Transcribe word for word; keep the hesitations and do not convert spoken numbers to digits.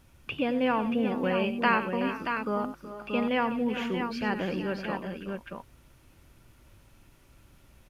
天料木为大风科天料木属下的一个种。